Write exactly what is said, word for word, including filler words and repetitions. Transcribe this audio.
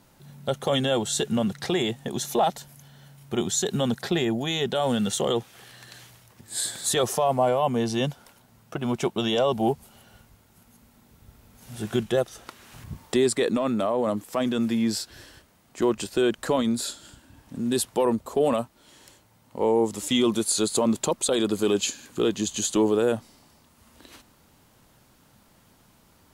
That coin there was sitting on the clay. It was flat, but it was sitting on the clay way down in the soil. See how far my arm is in? Pretty much up to the elbow. It's a good depth. Day's getting on now and I'm finding these George the third coins in this bottom corner of the field. It's, it's on the top side of the village. The village is just over there.